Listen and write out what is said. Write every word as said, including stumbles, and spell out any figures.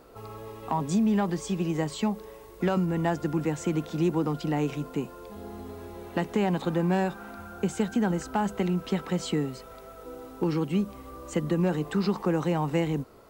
En dix mille ans de civilisation, l'homme menace de bouleverser l'équilibre dont il a hérité. La terre, notre demeure, est sertie dans l'espace telle une pierre précieuse. Aujourd'hui, cette demeure est toujours colorée en vert et bleu.